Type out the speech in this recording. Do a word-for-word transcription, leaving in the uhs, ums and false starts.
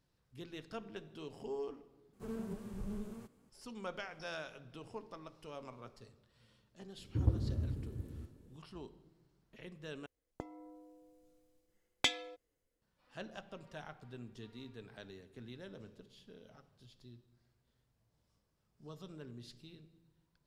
قال لي قبل الدخول ثم بعد الدخول طلقتها مرتين. أنا سبحان الله سألته قلت له عندما هل أقمت عقدا جديدا عليها؟ قال لي لا لا ما درتش عقد جديد. وظن المسكين